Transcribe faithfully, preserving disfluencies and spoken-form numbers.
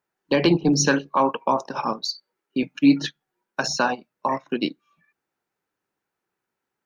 Letting himself out of the house, he breathed a sigh of relief.